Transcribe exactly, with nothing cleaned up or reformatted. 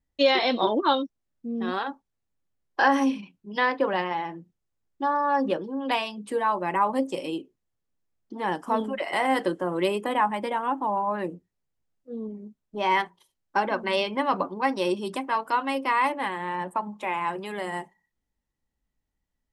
Kia em ổn không? Ừ. Đó. Ê, nói chung là nó vẫn đang chưa đâu vào đâu hết chị, nên là thôi cứ Ừ. để từ từ đi, tới đâu hay tới đó thôi. Ừ. Dạ. Ở đợt này nếu mà bận quá vậy thì chắc đâu có mấy cái mà phong trào như là